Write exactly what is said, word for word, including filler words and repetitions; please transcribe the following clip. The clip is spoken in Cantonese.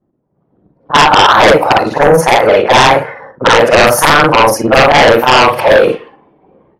阿爸喺葵涌石梨街買咗三磅士多啤梨返屋企。